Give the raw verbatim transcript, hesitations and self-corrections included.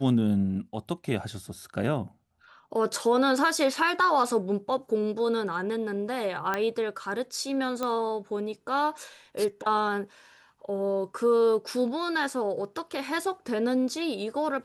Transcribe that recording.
분은 어떻게 하셨었을까요? 어, 저는 사실 살다 와서 문법 공부는 안 했는데, 아이들 가르치면서 보니까, 일단, 어, 그 구문에서 어떻게 해석되는지 이거를